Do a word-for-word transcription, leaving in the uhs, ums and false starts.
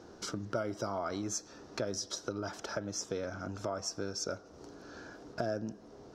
from both eyes goes to the left hemisphere and vice versa. Um,